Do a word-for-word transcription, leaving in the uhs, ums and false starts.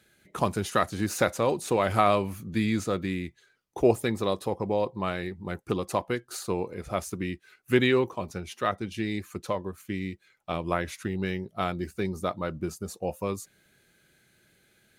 content strategies set out. So I have, these are the core things that I'll talk about, my my pillar topics. So it has to be video, content strategy, photography, uh, live streaming, and the things that my business offers.